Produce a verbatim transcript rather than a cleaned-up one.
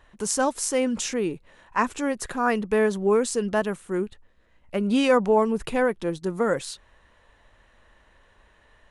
The self-same tree, after its kind, bears worse and better fruit, and ye are born with characters diverse.